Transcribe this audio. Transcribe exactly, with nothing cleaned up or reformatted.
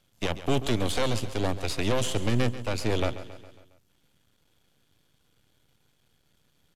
Ja Putin on sellaisessa tilanteessa, jos se menettää siellä